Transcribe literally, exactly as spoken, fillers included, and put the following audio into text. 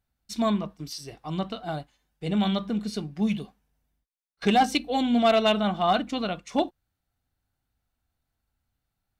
kısmı anlattım size. Anlat yani benim anlattığım kısım buydu. Klasik on numaralardan hariç olarak çok